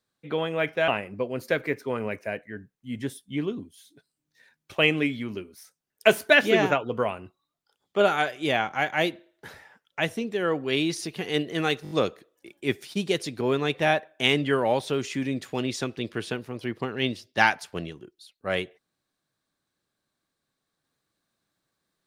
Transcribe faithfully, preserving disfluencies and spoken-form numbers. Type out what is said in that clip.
going like that, fine. But when Steph gets going like that, you're you just you lose. Plainly, you lose, especially yeah. without LeBron. But I, yeah, I, I, I think there are ways to and and like look, if he gets it going like that, and you're also shooting twenty something percent from three point range, that's when you lose, right?